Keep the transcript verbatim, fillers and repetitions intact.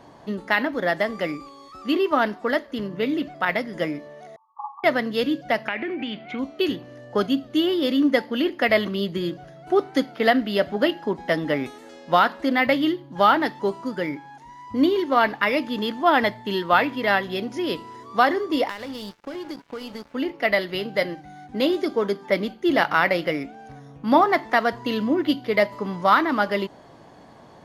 கனவு ரதங்கள், விரிவான் குளத்தின் வெள்ளி படகுகள், அவன் எரித்த கடுந்தீ சூட்டில் கொதித்தே எரிந்த குளிர்கடல் மீது பூத்து கிளம்பிய புகைக்கூட்டங்கள், வாத்து நடையில் வான கொக்குகள், நீல்வான் அழகி நிர்வாணத்தில் வாழ்கிறாள் என்றே வருந்தி அலையை கொய்து கொய்து குளிர்கடல் வேந்தன் நெய்து கொடுத்த நித்தில ஆடைகள், மோனத்தவத்தில் மூழ்கி கிடக்கும் வானமகளின்